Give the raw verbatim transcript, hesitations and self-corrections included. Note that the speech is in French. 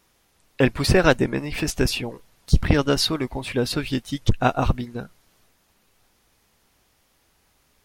Elles poussèrent à des manifestations, qui prirent d'assaut le consulat soviétique à Harbin.